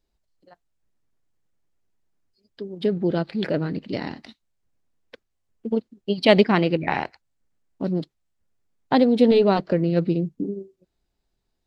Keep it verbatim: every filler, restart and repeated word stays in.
तू मुझे बुरा फील करवाने के लिए आया था। तू मुझे नीचा दिखाने के लिए आया था। और अरे मुझे नहीं बात करनी अभी।